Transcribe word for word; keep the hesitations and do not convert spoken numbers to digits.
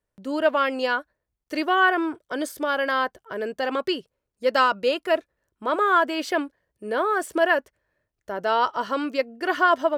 दूरवाण्या त्रिवारम् अनुस्मारणात् अनन्तरमपि यदा बेकर् मम आदेशं न अस्मरत् तदा अहं व्यग्रः अभवम्।